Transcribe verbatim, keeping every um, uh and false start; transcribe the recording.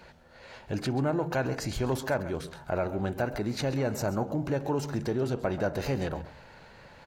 El tribunal local exigió los cambios al argumentar que dicha alianza no cumplía con los criterios de paridad de género.